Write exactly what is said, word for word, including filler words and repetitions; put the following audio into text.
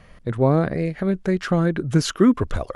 And why haven't they tried the screw propeller?